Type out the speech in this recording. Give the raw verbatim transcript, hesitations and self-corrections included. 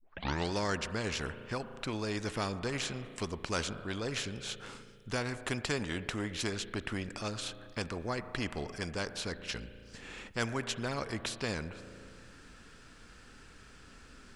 in a large measure, helped to lay the foundation for the pleasant relations that have continued to exist between us and the white people in that section, and which now extend